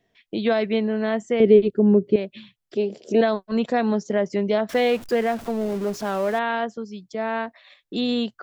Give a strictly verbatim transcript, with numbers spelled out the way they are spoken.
Y yo ahí viendo una serie y como que, que la única demostración de afecto era como los abrazos y ya. Y